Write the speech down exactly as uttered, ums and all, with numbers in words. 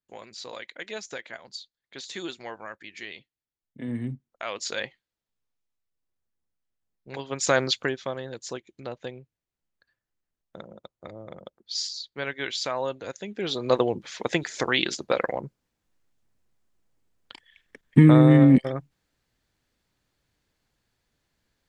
one, so like I guess that counts because two is more of an R P G, hmm I would say. Wolfenstein is pretty funny. That's like nothing. Uh, uh, Metal Gear Solid. I think there's another one before. I think three is the better one. Mm, Uh,